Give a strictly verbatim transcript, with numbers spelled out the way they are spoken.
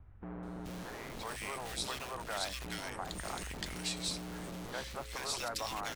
Where's the little, where's the little guy? Oh my gosh. You guys left the little guy behind.